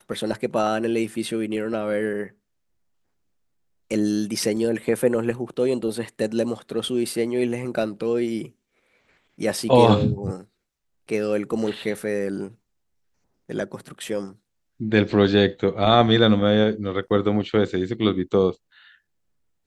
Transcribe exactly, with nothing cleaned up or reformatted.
Personas que pagaban el edificio vinieron a ver el diseño del jefe, no les gustó y entonces Ted le mostró su diseño y les encantó y, y así Oh, quedó, quedó él como el jefe del- de la construcción. del proyecto. Ah, mira, no me había- no recuerdo mucho ese, dice que los vi todos.